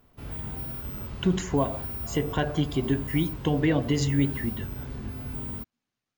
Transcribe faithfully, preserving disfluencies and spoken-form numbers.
Toutefois, cette pratique est depuis tombée en désuétude.